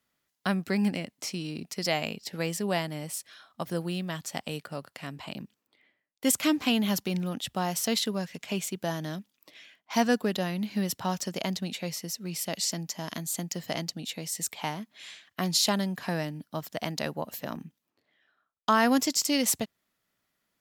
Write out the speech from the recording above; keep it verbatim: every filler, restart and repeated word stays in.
I'm bringing it to you today to raise awareness of the We Matter A C O G campaign. This campaign has been launched by social worker Casey Berner, Heather Guidone, who is part of the Endometriosis Research Centre and Centre for Endometriosis Care, and Shannon Cohen of the Endo What film. I wanted to do this spe-